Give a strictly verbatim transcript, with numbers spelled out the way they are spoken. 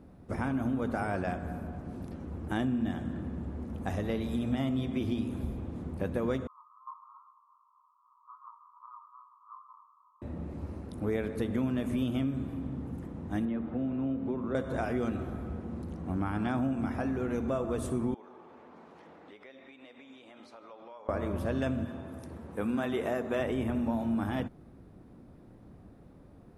سبحانه وتعالى أن أهل الإيمان به تتوجه ويرتجون فيهم أن يكونوا قرة أعين، ومعناه محل رضا وسرور لقلب نبيهم صلى الله عليه وسلم ثم لآبائهم وأمهاتهم.